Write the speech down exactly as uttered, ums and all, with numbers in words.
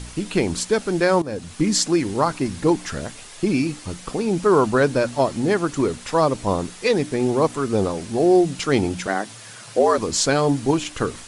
He came stepping down that beastly rocky goat track, he, a clean thoroughbred that ought never to have trod upon anything rougher than a rolled training track or the sound bush turf.